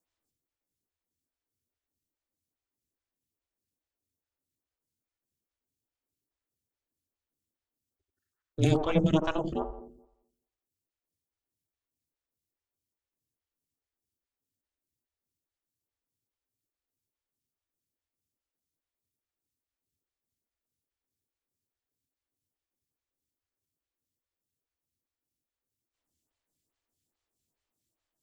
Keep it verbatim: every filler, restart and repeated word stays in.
لا، قل مرة أخرى.